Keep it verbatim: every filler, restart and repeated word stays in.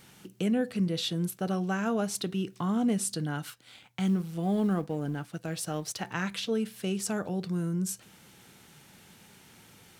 the inner conditions that allow us to be honest enough and vulnerable enough with ourselves to actually face our old wounds